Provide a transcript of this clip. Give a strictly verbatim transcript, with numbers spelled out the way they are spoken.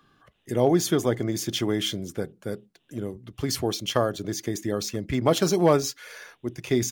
It always feels like in these situations that, that, you know, the police force in charge, in this case, the R C M P, much as it was with the case